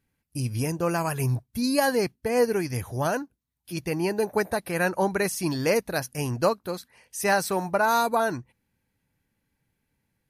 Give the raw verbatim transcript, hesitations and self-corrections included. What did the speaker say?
Y viendo la valentía de Pedro y de Juan, y teniendo en cuenta que eran hombres sin letras e indoctos, se asombraban